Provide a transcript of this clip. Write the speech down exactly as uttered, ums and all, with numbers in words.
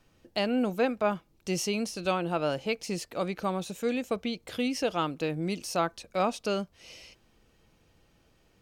anden november. Det seneste døgn har været hektisk, og vi kommer selvfølgelig forbi kriseramte, mildt sagt, Ørsted.